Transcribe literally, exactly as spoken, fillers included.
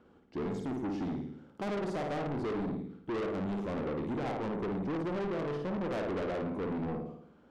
جنس می‌فروشیم، قرار سفر می‌ذاریم، دور همی خانوادگی برپا می‌کنیم، جزوه‌های دانشگاه رو رد و بدل می‌کنیم و